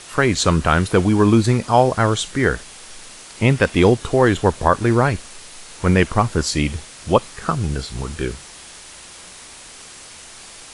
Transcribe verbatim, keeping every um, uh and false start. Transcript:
phrase sometimes that we were losing all our spirit, and that the old Tories were partly right when they prophesied what communism would do.